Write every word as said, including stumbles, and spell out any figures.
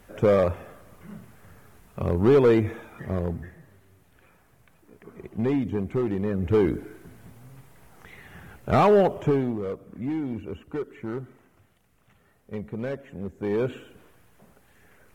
Uh, uh, really um, needs intruding into. Now, I want to uh, use a scripture in connection with this,